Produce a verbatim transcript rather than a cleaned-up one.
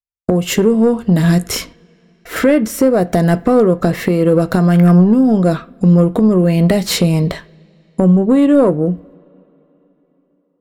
okiriho na hati. Fred Sebatta na Paulo Kafeero bakamanywa munonga omu rukumi rwenda kyenda. Omu bwire obu